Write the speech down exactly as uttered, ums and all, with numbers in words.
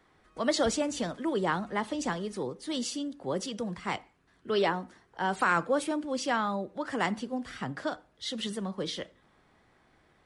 我们首先请陆洋来分享一组最新国际动态。陆洋，呃，法国宣布向乌克兰提供坦克，是不是这么回事？